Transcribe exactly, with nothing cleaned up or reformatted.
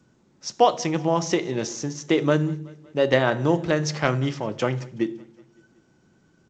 Sport Singapore said in a statement that there are no plans currently for a joint bid.